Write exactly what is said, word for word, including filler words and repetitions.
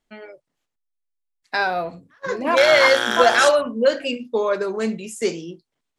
Oh, no. Yes, but I was looking for the Windy City.